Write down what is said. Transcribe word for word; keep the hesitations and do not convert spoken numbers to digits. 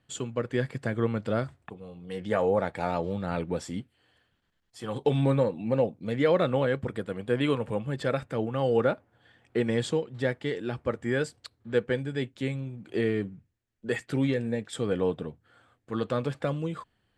Son partidas que están cronometradas como media hora cada una, algo así. Si no, o bueno, bueno, media hora no, ¿eh? Porque también te digo, nos podemos echar hasta una hora en eso, ya que las partidas depende de quién eh, destruye el nexo del otro. Por lo tanto, está muy